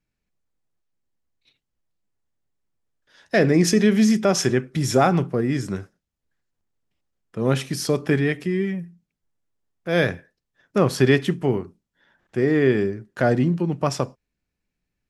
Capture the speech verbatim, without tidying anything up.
É, nem seria visitar, seria pisar no país, né? Então acho que só teria que. É. Não, seria tipo ter carimbo no passaporte